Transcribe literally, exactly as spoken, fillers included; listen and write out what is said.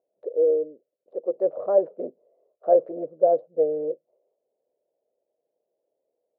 שכותב חלפי, חלפי נפגש ב...